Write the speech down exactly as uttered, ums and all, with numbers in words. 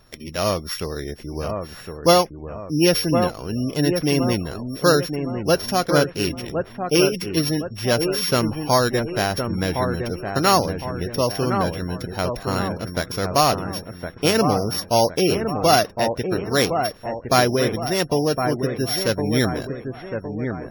dog story, if you will. Story, well, if you will. yes and well, no, and, and yes it's mainly no. no. First, mainly let's talk First, about aging. Talk age about isn't let's just age some hard and fast measurement of chronology. It's also a measurement of how time affects our bodies. Animals all age, but at different rates. By way of example, let's look at this seven-year myth.